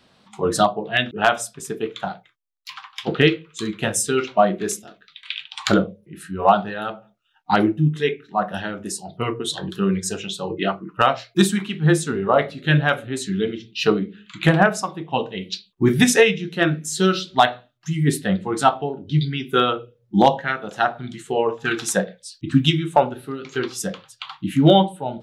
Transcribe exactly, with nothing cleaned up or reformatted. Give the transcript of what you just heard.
for example, and you have specific tag. Okay, so you can search by this tag. Hello, if you run the app, I will do click like I have this on purpose. I will throw an exception so the app will crash. This will keep history, right? You can have history. Let me show you. You can have something called age. With this age, you can search like previous thing. For example, give me the lockout that happened before thirty seconds. It will give you from the first thirty seconds. If you want from